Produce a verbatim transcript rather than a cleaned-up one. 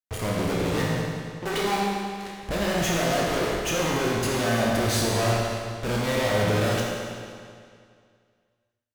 Pane Remšina, najprv, čo hovoríte na tie slova premiéra Obera?